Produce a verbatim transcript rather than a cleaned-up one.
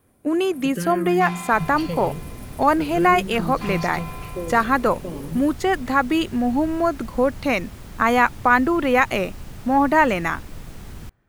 ᱩᱱᱤ ᱫᱤᱥᱚᱢ ᱨᱮᱭᱟᱜ ᱥᱟᱛᱟᱢ ᱠᱚ ᱚᱱᱦᱮᱞᱟᱭ ᱮᱦᱚᱵ ᱞᱮᱫᱟᱭ, ᱡᱟᱦᱟᱸ ᱫᱚ ᱢᱩᱪᱟᱹᱫ ᱫᱷᱟᱹᱵᱤᱡ ᱢᱩᱦᱚᱢᱢᱚᱫᱽ ᱜᱷᱳᱨ ᱴᱷᱮᱱ ᱟᱭᱟᱜ ᱯᱟᱸᱰᱩ ᱨᱮᱭᱟᱜ ᱮ ᱢᱚᱦᱰᱟ ᱞᱮᱱᱟ ᱾